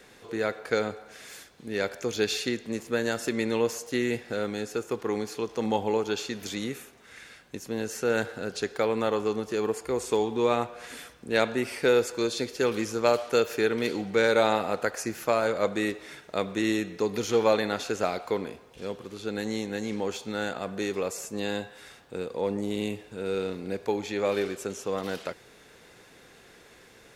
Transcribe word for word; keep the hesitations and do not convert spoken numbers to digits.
Jak, jak to řešit. Nicméně asi v minulosti ministerstvo průmyslu to mohlo řešit dřív. Nicméně se čekalo na rozhodnutí Evropského soudu a já bych skutečně chtěl vyzvat firmy Uber a, a Taxify, aby, aby dodržovali naše zákony. Jo? Protože není, není možné, aby vlastně eh, oni eh, nepoužívali licencované taxi.